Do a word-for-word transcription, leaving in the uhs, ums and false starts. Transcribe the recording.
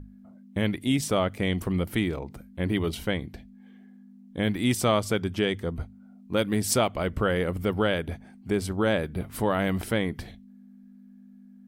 And Esau came from the field, and he was faint. And Esau said to Jacob, Let me sup, I pray, of the red, this red, for I am faint.